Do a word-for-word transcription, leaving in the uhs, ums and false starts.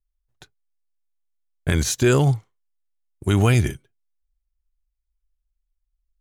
And still, we waited.